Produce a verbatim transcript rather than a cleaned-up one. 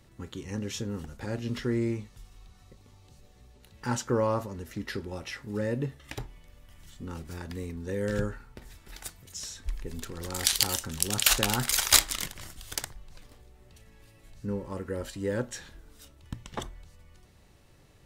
Mikey Anderson on the Pageantry. Askarov on the Future Watch Red. It's not a bad name there. Let's get into our last pack on the left stack. No autographs yet.